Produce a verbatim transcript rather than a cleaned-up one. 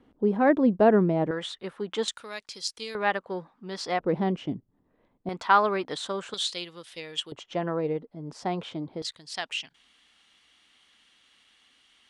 we hardly better matters if we just correct his theoretical misapprehension and tolerate the social state of affairs which generated and sanctioned his conception.